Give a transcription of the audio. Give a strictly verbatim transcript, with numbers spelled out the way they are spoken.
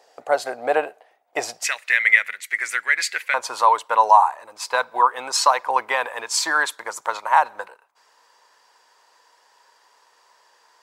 The president admitted it isn't self-damning evidence because their greatest defense has always been a lie. And instead, we're in the cycle again, and it's serious because the president had admitted it.